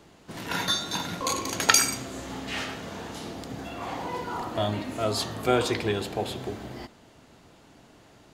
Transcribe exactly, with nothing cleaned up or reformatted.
and as vertically as possible.